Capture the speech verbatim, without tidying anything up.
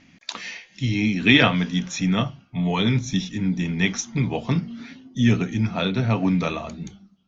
Die Rea-Mediziner wollen sich in den nächsten Wochen ihre Inhalte herunterladen.